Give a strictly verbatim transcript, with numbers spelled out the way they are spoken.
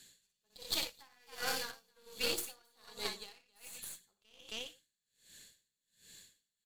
Cek tayo ng basic na guys. Okay?